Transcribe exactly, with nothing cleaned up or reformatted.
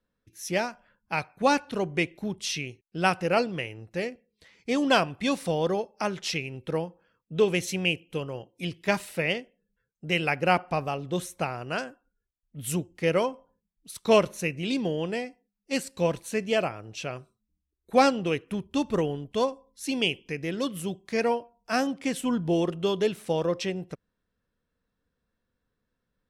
ha quattro beccucci lateralmente e un ampio foro al centro dove si mettono il caffè della grappa valdostana, zucchero, scorze di limone e scorze di arancia. Quando è tutto pronto, si mette dello zucchero anche sul bordo del foro centrale.